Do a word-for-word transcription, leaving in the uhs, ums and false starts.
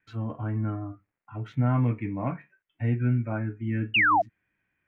so eine Ausnahme gemacht, eben weil wir die